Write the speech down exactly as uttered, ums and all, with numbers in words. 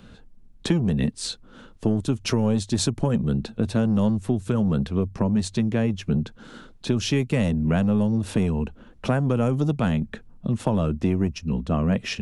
Two minutes thought of Troy's disappointment at her non-fulfilment of a promised engagement, till she again ran along the field, clambered over the bank, and followed the original direction.